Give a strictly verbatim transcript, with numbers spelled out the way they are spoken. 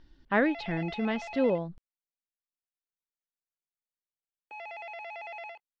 I returned to my stool.